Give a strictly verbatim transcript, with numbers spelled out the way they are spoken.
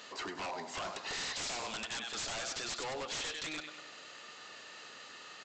revolving fund. Solomon emphasized his goal of shifting